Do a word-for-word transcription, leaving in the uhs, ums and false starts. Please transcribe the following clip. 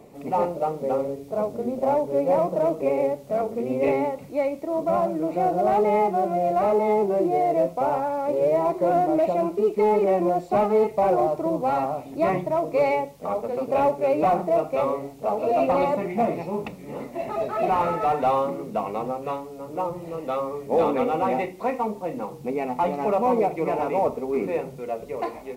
Dan, dan, dan. Traucă-mi, traucă, iau trauchet, traucă-mi net, ei truballușează la levă, la levă, iere pa, ei acăr, lășăm picăre, nu save pa lo truva, iau trauchet, traucă-mi, traucă, iau trauchet, traucă-mi net. Dan, dan, dan, dan, dan, dan, dan, dan, dan, dan, dan, dan, il est très entraînant. Mais il y en a, il y en a, il y en a d'autres, oui. Fais un peu la viole.